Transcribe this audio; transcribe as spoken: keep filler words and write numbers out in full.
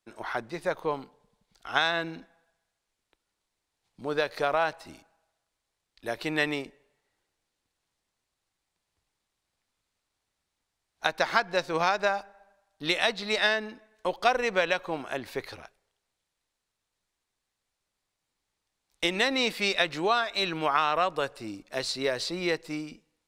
أحدثكم عن مذكراتي، لكنني أتحدث هذا لأجل أن أقرب لكم الفكرة. إنني في أجواء المعارضة السياسية